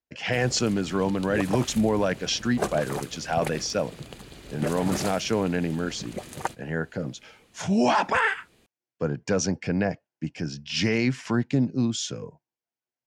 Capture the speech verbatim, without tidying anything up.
handsome as Roman, right? He looks more like a street fighter, which is how they sell it. And Roman's not showing any mercy. And here it comes. But it doesn't connect because Jey freaking Uso